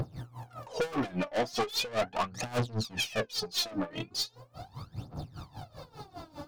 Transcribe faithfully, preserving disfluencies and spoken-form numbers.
Corpsmen also served on thousands of ships and submarines.